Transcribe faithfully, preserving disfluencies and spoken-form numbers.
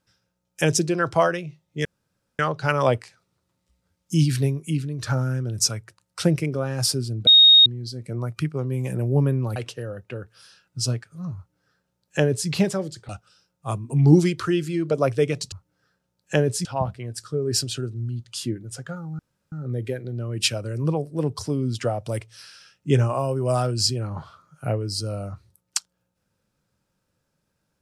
and it's a dinner party, you know, you know kind of like evening, evening time. And it's like clinking glasses and music and like people are being, and a woman like character is like, oh, and it's, you can't tell if it's a, um, a movie preview, but like they get to, talk, and it's talking, it's clearly some sort of meet cute. And it's like, oh, and they're getting to know each other and little, little clues drop like, you know, oh, well, I was, you know, I was, uh,